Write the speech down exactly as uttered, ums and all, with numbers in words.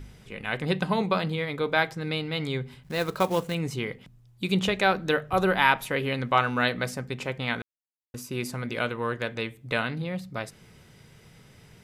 Here. Now I can hit the home button here and go back to the main menu. They have a couple of things here. You can check out their other apps right here in the bottom right by simply checking out to see some of the other work that they've done here. So by